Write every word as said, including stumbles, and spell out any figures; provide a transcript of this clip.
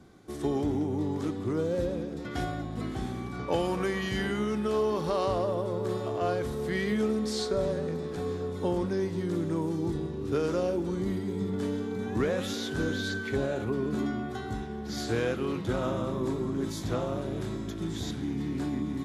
Photograph, only you know how I feel inside. Only you know that I weep. Restless cattle, settle down, it's time to sleep.